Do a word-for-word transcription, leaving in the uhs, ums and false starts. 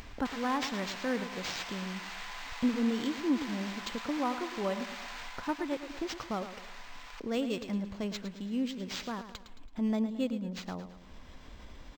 But Lazarus heard of this scheme, and when the evening came he took a log of wood, covered it with his cloak, laid it in the place where he usually slept, and then hid himself.